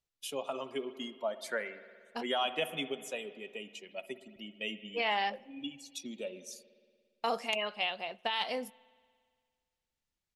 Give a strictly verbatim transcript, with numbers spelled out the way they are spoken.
sure how long it will be by train. But yeah, I definitely wouldn't say it would be a day trip. I think you need maybe yeah. at least two days. Okay, okay, okay. That is